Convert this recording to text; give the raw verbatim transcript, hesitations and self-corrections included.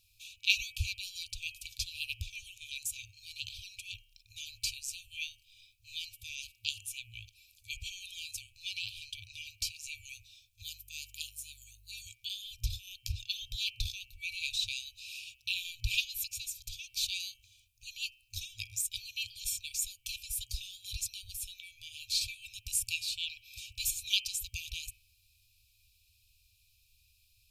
At our cable locked on fifteen eighty power lines at one eight hundred, nine two zero, one five eight zero. Our power lines are one eight hundred, nine two zero, one five eight zero. We are all talk, all black talk radio show. And to have a successful talk show, we need callers and we need listeners. So give us a call. Let us know what's on your mind. Share in the discussion. This is not just about us.